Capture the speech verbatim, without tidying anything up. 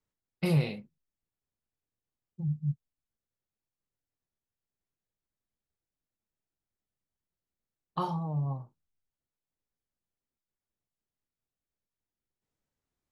ええ。うんうん。ああ、